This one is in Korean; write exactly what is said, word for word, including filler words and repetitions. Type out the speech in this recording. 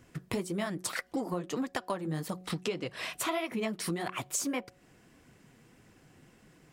급해지면 자꾸 그걸 쪼물딱거리면서 붓게 돼요. 차라리 그냥 두면 아침에